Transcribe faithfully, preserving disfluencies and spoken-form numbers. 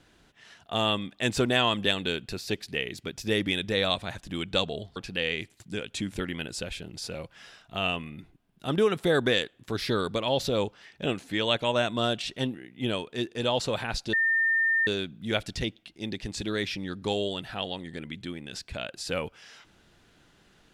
Um, and so now I'm down to, to six days, but today being a day off, I have to do a double for today, the two thirty minute sessions. So, um, I'm doing a fair bit for sure, but also I don't feel like all that much. And, you know, it, it also has to, uh, you have to take into consideration your goal and how long you're going to be doing this cut. So